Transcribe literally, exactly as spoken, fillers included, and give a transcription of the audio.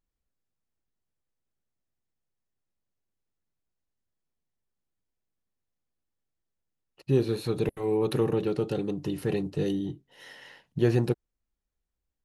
Sí, eso es otro, otro rollo totalmente diferente ahí. Yo siento